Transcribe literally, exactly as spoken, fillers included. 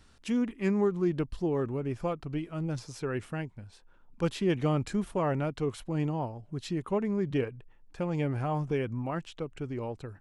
Jude inwardly deplored what he thought to be unnecessary frankness, but she had gone too far not to explain all, which she accordingly did, telling him how they had marched up to the altar.